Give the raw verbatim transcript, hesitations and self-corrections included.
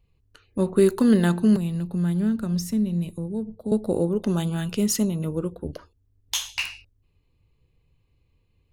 Okw'ikumi na kumwe nikumanywa nka Museenene oba obukooko oburikumanywa nk'ensenene burikugwa.